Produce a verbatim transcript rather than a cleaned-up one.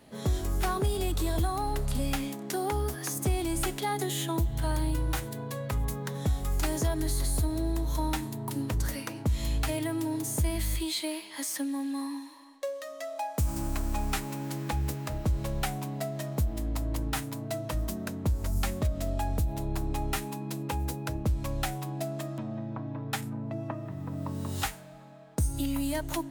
Parmi les guirlandes, les toasts et les éclats de champagne, deux hommes se sont rencontrés et le monde s'est figé à ce moment. Il lui a proposé